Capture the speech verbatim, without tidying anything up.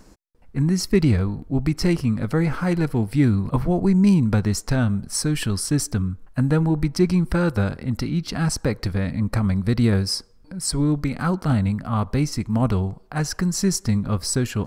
In this video, we'll be taking a very high-level view of what we mean by this term social system, and then we'll be digging further into each aspect of it in coming videos. So we'll be outlining our basic model as consisting of social